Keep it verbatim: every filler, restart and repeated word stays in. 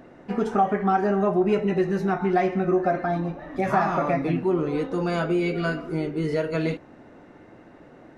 कुछ profit margin होगा वो भी अपने बिजनेस में अपनी लाइफ में ग्रो कर पाएंगे। कैसा हाँ, आपका क्या? बिल्कुल, ये तो मैं अभी एक लाख बीस हजार का ले